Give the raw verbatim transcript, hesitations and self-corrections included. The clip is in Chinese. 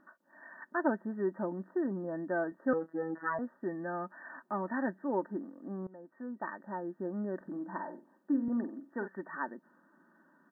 阿斗其实从去年的秋天开始呢，哦，他的作品，嗯，每次一打开一些音乐平台，第一名就是他的。